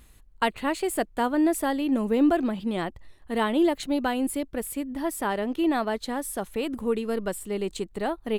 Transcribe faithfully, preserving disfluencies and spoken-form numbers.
अठराशे सत्तावन्न साली नोव्हेंबर महिन्यात राणी लक्ष्मीबाईंचे प्रसिद्ध सारंगी नावाच्या सफेद घोडीवर बसलेले चित्र